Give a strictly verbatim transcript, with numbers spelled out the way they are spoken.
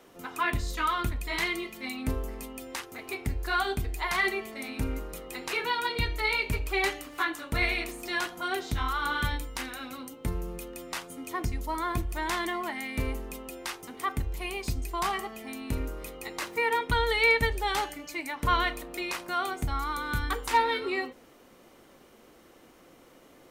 My heart is stronger than you think, like it could go through anything. And even when you think it can't, it finds a way to still push on through. Sometimes you want to run away, don't have the patience for the pain. And if you don't believe it, look into your heart, the beat goes on. I'm telling you.